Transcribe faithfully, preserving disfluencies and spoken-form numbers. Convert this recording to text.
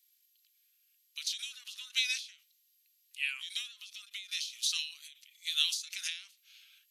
But you knew that was going to be an issue. Yeah. You knew that was going to be an issue. So, you know, second half,